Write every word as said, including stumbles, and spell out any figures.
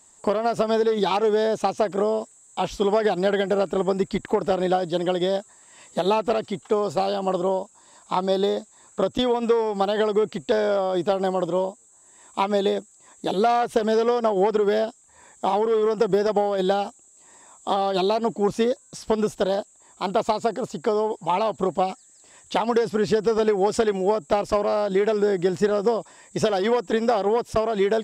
Corona ಸಮಯದಲ್ಲಿ ಯಾರೂ ಶಾಸಕರು ಅಷ್ಟು ಸುಲಭವಾಗಿ ಹನ್ನೆರಡು ಗಂಟೆ ರಾತ್ರಿ ಬಂದು ಕಿಟ್ ಕೊಡ್ತಾ ಇರಲಿಲ್ಲ ಜನಗಳಿಗೆ. ಎಲ್ಲ ಥರ ಕಿಟ್ಟು ಸಹಾಯ ಮಾಡಿದ್ರು. ಆಮೇಲೆ ಪ್ರತಿಯೊಂದು ಮನೆಗಳಿಗೂ ಕಿಟ್ ವಿತರಣೆ ಮಾಡಿದ್ರು. ಆಮೇಲೆ ಎಲ್ಲ ಸಮಯದಲ್ಲೂ ನಾವು ಹೋದ್ರೂ ಅವರು ಇರುವಂಥ ಭೇದ ಭಾವ ಇಲ್ಲ, ಎಲ್ಲರನ್ನೂ ಕೂರಿಸಿ ಸ್ಪಂದಿಸ್ತಾರೆ. ಅಂಥ ಶಾಸಕರು ಸಿಕ್ಕೋದು ಭಾಳ ಅಪರೂಪ. ಚಾಮುಂಡೇಶ್ವರಿ ಕ್ಷೇತ್ರದಲ್ಲಿ ಹೋದ ಸಲ ಮೂವತ್ತಾರು ಸಾವಿರ ಲೀಡಲ್ಲಿ ಗೆಲ್ಲಿಸಿರೋದು ಈ ಸಲ ಐವತ್ತರಿಂದ ಅರುವತ್ತು ಸಾವಿರ ಲೀಡಲ್ಲಿ